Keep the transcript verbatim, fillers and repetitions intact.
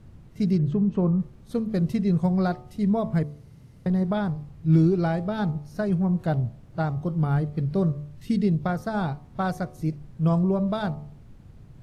ที่ดินชุมชนซึ่งเป็นที่ดินของรัฐที่มอบให้ภายในบ้านหรือหลายบ้านใช้ร่วมกันตามกฎหมายเป็นต้นที่ดินป่าซ่าป่าศักดิ์สิทธิ์หนองรวมบ้าน